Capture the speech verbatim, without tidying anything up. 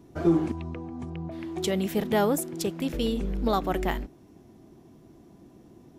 Joni Firdaus, Cek T V, melaporkan.